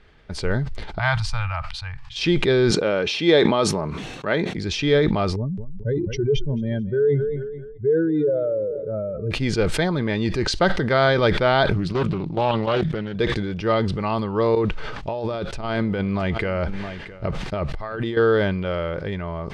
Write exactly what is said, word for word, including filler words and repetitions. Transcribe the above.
answer. I have to set it up. Say Sheikh is a Shiite Muslim, right? He's a Shiite Muslim, right? A traditional man, very, very, uh, uh, like he's a family man. You'd expect a guy like that who's lived a long life, been addicted to drugs, been on the road all that time, been like a, a, a partier and, uh, you know, a